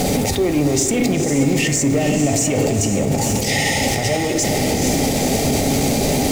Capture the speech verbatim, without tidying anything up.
в той или иной степени проявивший себя на всех континентах. Пожалуй,